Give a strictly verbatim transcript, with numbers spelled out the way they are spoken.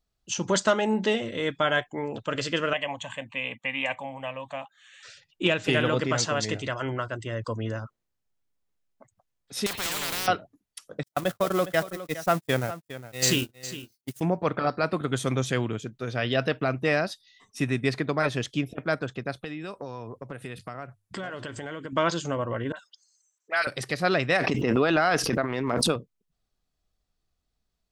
Supuestamente, eh, para, porque sí que es verdad que mucha gente pedía como una loca y al Y final lo luego que tiran pasaba es que comida. tiraban una cantidad de comida. Sí, pero bueno, ahora está mejor lo que hace que es sancionar. El, Sí, sí. Y zumo por cada plato creo que son dos euros. Entonces ahí ya te planteas si te tienes que tomar esos quince platos que te has pedido o, o prefieres pagar. Claro, que al final lo que pagas es una barbaridad. Claro, es que esa es la idea, que te duela, es que también, macho.